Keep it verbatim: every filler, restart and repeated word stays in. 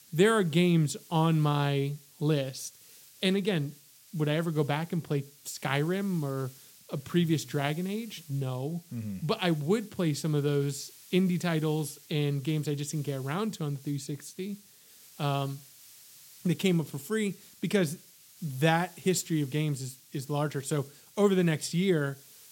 there are games on my list. And again, would I ever go back and play Skyrim or a previous Dragon Age? No. Mm-hmm. But I would play some of those indie titles and games I just didn't get around to on the three sixty. Um, they came up for free because that history of games is, is larger. So over the next year,